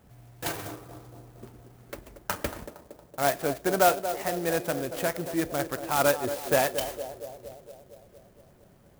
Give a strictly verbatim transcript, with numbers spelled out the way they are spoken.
All right, so it's been about ten minutes. I'm going to check and see if my frittata is set.